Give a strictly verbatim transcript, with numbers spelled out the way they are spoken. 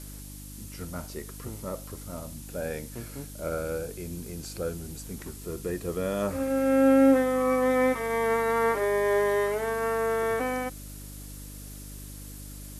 dramatic, prof- profound playing mm-hmm. uh, in, in slow movements. Think of uh, Beethoven.